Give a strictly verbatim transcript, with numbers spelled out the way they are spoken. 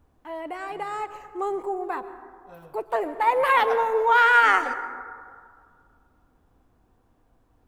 เออได้ได้มึงกูแบบกูตื่นเต้นแทนมึงว่ะ